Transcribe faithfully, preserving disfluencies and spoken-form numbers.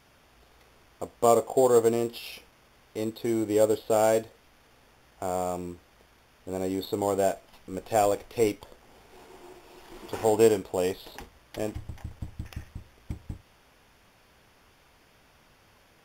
about a quarter of an inch into the other side, um, and then I use some more of that metallic tape to hold it in place. And